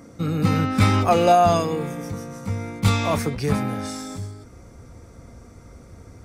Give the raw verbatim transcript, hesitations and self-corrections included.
our love, our forgiveness.